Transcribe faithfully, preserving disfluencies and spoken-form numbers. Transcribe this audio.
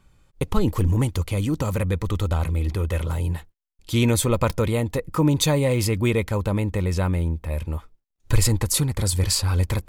E poi in quel momento che aiuto avrebbe potuto darmi il Döderlein? Chino sulla partoriente, cominciai a eseguire cautamente l'esame interno. Presentazione trasversale tra